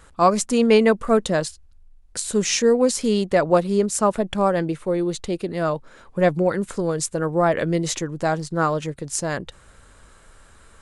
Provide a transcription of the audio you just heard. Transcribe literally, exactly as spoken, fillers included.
Augustine made no protest, so sure was he that what he himself had taught him before he was taken ill would have more influence than a rite administered without his knowledge or consent.